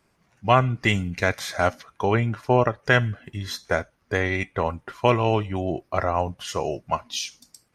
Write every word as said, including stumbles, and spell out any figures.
One thing cats have going for them is that they don't follow you around so much.